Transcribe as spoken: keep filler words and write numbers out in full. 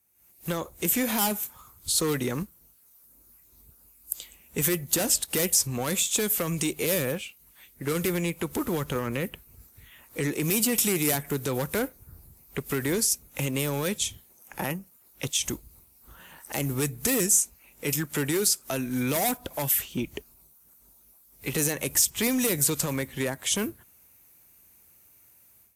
Now if you have sodium, if it just gets moisture from the air, you don't even need to put water on it, it will immediately react with the water to produce N A O H and H two. And with this, it will produce a lot of heat. It is an extremely exothermic reaction.